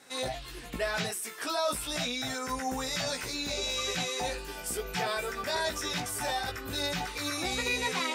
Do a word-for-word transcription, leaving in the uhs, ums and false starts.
Now listen closely, you will hear some kind of magic's happening here.